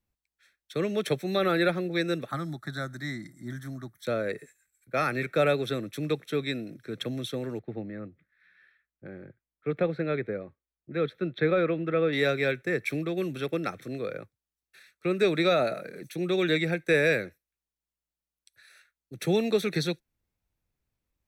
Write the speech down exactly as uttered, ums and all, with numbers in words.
저는 뭐 저뿐만 아니라 한국에 있는 많은 목회자들이 일중독자가 아닐까라고 저는 중독적인 그 전문성으로 놓고 보면 예, 그렇다고 생각이 돼요. 근데 어쨌든 제가 여러분들하고 이야기할 때 중독은 무조건 나쁜 거예요. 그런데 우리가 중독을 얘기할 때 좋은 것을 계속